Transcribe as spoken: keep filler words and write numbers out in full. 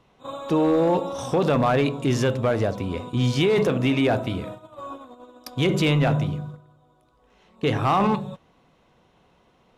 तो खुद हमारी इज्जत बढ़ जाती है। ये तब्दीली आती है, ये चेंज आती है कि हम